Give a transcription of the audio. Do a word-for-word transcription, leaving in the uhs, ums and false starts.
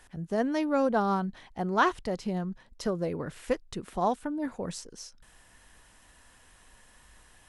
And then they rode on and laughed at him till they were fit to fall from their horses.